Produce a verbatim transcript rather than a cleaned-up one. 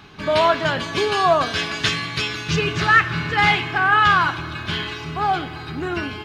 Modern poor, she tracked a car, full moon.